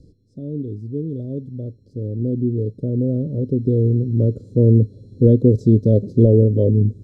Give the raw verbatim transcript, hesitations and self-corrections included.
Sound is very loud, but uh, maybe the camera auto gain microphone records it at lower volume.